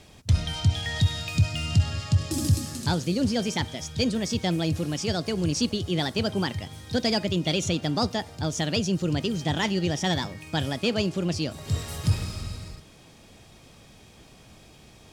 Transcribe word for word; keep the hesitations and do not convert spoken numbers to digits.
Els dilluns i els dissabtes tens una cita amb la informació del teu municipi i de la teva comarca. Tot allò que t'interessa i t'envolta, els serveis informatius de Ràdio Vilassar de Dalt. Per la teva informació.